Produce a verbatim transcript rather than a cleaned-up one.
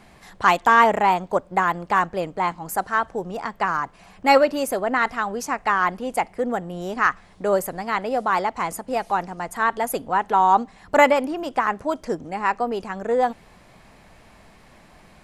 ภายใต้แรงกดดันการเปลี่ยนแปลงของสภาพภูมิอากาศในเวทีเสวนาทางวิชาการที่จัดขึ้นวันนี้ค่ะโดยสำนักงานนโยบายและแผนทรัพยากรธรรมชาติและสิ่งแวดล้อมประเด็นที่มีการพูดถึงนะคะก็มีทั้งเรื่อง